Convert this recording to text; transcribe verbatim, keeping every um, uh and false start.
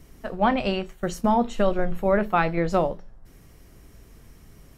one eighth for small children four to five years old.